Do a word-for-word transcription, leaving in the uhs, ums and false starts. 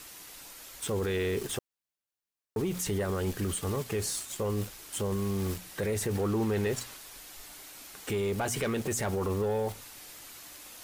sobre, sobre COVID se llama incluso, ¿no? Que es, son, son trece volúmenes que básicamente se abordó